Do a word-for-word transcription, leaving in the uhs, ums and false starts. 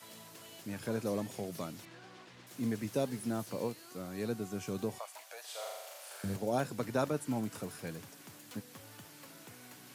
מייחלת לעולם חורבן. היא מביטה בבנה הפעוט, הילד הזה שעודו חף מפשע, ורואה איך בגדה בעצמה ומתחלחלת.